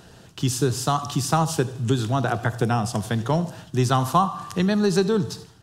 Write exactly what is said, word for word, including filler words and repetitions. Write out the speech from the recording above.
qui, se sent, qui sentent ce besoin d'appartenance, en fin de compte, les enfants et même les adultes.